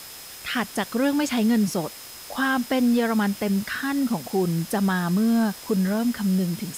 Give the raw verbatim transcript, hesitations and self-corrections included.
ถัดจากเรื่องไม่ใช้เงินสดความเป็นเยอรมันเต็มขั้นของคุณจะมาเมื่อคุณเริ่มคำนึงถึง